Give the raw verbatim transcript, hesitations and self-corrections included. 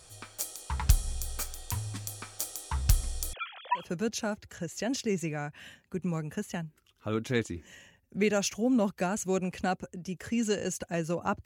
Für Wirtschaft Christian Schlesiger. Guten Morgen, Christian. Hallo Chelsea. Weder Strom noch Gas wurden knapp. Die Krise ist also ab.